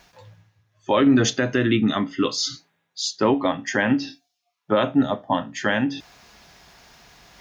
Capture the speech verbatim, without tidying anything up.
Folgende Städte liegen am Fluss: Stoke-on-Trent, Burton-upon-Trent,